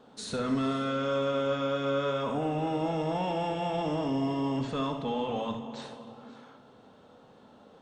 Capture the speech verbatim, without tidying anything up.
سماء فطرت